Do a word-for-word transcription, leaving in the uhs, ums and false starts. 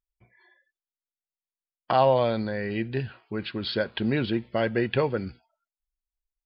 Aulonade, which was set to music by Beethoven.